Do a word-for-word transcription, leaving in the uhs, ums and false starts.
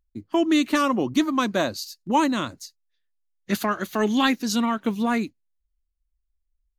Hold me accountable. Give it my best. Why not? If our if our life is an arc of light,